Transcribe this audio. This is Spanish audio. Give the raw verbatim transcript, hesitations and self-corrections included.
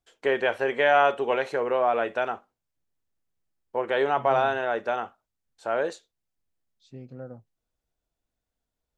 Que te acerque a tu colegio, bro, a la Aitana. Porque hay una parada en Bueno, el Aitana, ¿sabes? sí, claro.